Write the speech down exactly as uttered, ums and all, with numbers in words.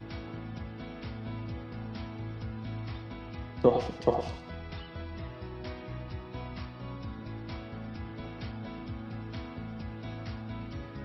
تحفة تحفة.